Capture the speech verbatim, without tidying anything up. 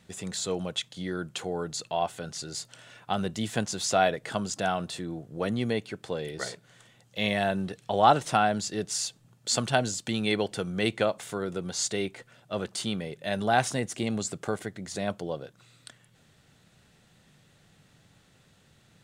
I think so much geared towards offenses. On the defensive side, it comes down to when you make your plays. Right. And a lot of times it's sometimes it's being able to make up for the mistake of a teammate. And last night's game was the perfect example of it.